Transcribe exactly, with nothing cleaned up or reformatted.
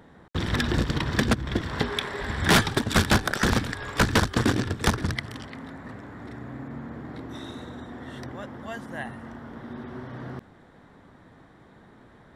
What was that?